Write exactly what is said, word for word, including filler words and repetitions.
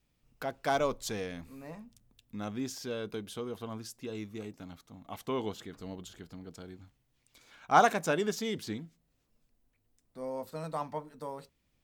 Κακαρότσε. Ναι. Να δεις ε, το επεισόδιο αυτό, να δεις τι αηδία ήταν αυτό. Αυτό εγώ σκέφτομαι από το σκέφτομαι κατσαρίδα. Άρα κατσαρίδες ή ύψη. Το, αυτό είναι το, unpop, το,